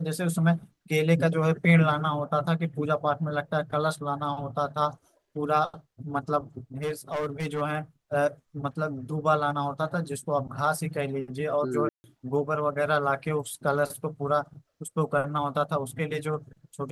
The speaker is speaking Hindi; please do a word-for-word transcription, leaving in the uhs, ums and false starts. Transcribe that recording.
जैसे उस समय केले का जो है पेड़ लाना होता था कि पूजा पाठ में लगता है, कलश लाना होता था पूरा, मतलब ढेर, और भी जो है अ, मतलब दूबा लाना होता था जिसको आप घास ही कह लीजिए, और जो हम्म। गोबर वगैरह लाके उस कलश को पूरा उसको करना होता था। उसके लिए जो छोटी